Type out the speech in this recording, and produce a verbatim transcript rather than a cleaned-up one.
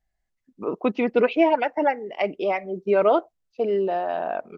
كنت بتروحيها مثلا يعني زيارات في ال